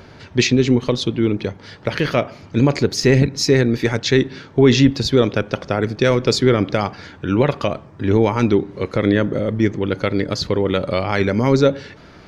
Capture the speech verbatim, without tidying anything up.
باش ينجموا يخلصوا الديون نتاعهم. في الحقيقه المطلب سهل سهل ما في حد شيء، هو يجيب تصويره نتاع بطاقه التعريف نتاعو، تصويره نتاع الورقه اللي هو عنده كارني ابيض ولا كارني اصفر ولا عائله معوزه،